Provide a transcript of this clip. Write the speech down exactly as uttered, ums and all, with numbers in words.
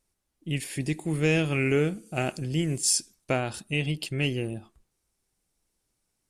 Il fut découvert le à Linz par Erich Meyer.